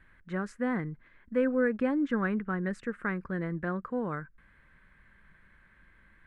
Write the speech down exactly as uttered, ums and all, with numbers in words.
Just then they were again joined by Mister Franklin and Belcour.